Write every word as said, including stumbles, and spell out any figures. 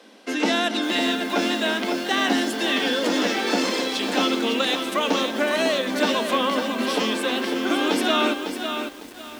From a pay telephone, she said, who's gonna, who's gonna